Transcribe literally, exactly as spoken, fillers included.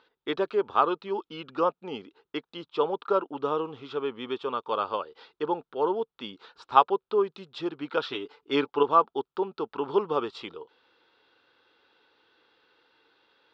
এটাকে ভারতীয় ইটগাঁথনির একটি চমৎকার উদাহরণ হিসাবে বিবেচনা করা হয় এবং পরবর্তী স্থাপত্য ঐতিহ্যের বিকাশে এর প্রভাব অত্যন্ত প্রবলভাবে ছিল।